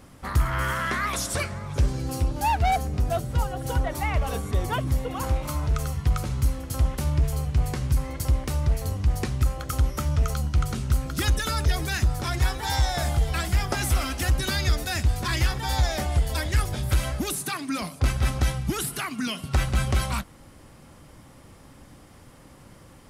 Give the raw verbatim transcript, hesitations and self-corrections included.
Ah, shit! Le son, le son des mères dans le ciel.